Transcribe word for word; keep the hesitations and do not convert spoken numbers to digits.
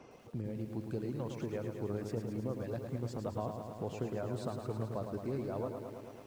මෙවැනි පුද්ගලයන් ඕස්ට්‍රේලියාවේ පුරවැසියන් වීම වැළැක්වීම සඳහා ඕස්ට්‍රේලියානු සංක්‍රමණ පද්ධතිය යවත්